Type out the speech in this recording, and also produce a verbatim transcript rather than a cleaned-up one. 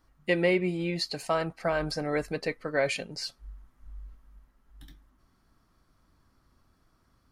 It may be used to find primes in arithmetic progressions.